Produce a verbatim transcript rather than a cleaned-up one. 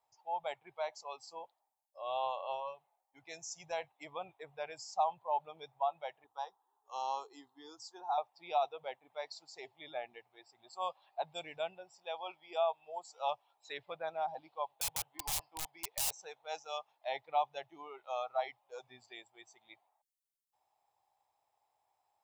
four battery packs also. Uh, uh, you can see that even if there is some problem with one battery pack, uh, we will still have three other battery packs to safely land it basically. So at the redundancy level, we are most uh, safer than a helicopter, but we want to be as safe as a aircraft that you uh, ride uh, these days basically.